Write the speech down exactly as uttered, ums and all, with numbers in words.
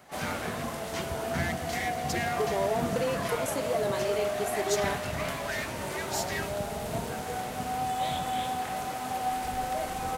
Como hombre, ¿cómo sería la manera en que sería?